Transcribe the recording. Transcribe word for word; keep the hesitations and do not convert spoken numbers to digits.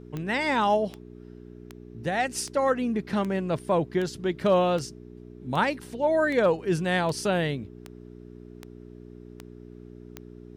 Well, now that's starting to come into focus because Mike Florio is now saying,